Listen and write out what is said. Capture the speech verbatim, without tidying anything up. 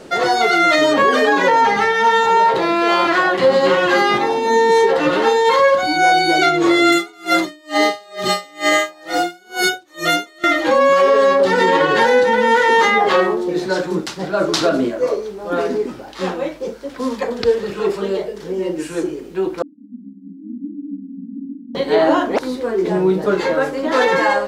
Muito importante.